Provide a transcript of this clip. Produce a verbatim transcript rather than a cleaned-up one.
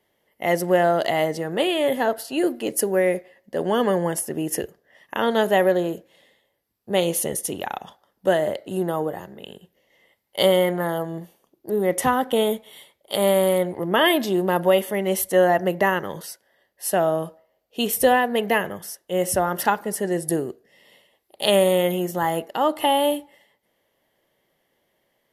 as well as your man helps you get to where the woman wants to be too. I don't know if that really made sense to y'all, but you know what I mean. And um, we were talking, and remind you, my boyfriend is still at McDonald's. So he's still at McDonald's. And so I'm talking to this dude. And he's like, okay.